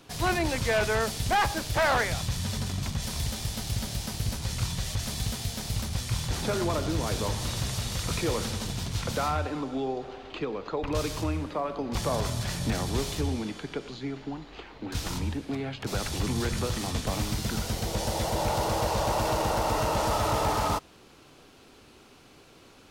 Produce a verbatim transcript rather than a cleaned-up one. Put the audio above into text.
living together, mass hysteria. Tell you what I do like though, a killer, a dyed-in-the-wool killer, cold-blooded, clean, methodical, and thorough. Now, a real killer, when he picked up the Z F one, was immediately asked about the little red button on the bottom of the gun.